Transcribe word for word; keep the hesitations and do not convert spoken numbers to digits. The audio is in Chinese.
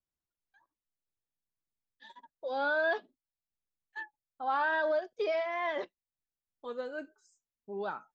我哇，我的天，我真是服啊！